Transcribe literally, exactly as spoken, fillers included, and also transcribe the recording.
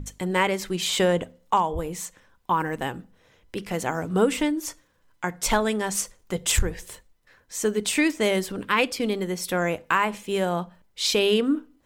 and that is we should always honor them because our emotions are telling us the truth. So the truth is, when I tune into this story, I feel shame